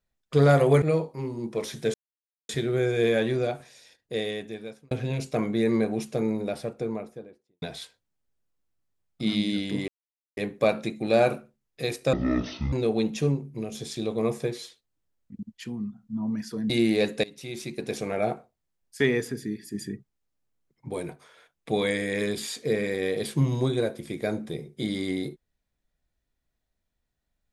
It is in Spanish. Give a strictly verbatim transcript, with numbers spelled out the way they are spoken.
Claro, bueno, mm, por si te sirve de ayuda, eh, desde hace unos años también me gustan las artes marciales chinas. Ah, mira tú. Y en particular he estado haciendo Wing Chun, no sé si lo conoces, Chun, no me suena. y el Tai Chi sí que te sonará. Sí, ese sí, sí, sí. Bueno, pues eh, es muy gratificante y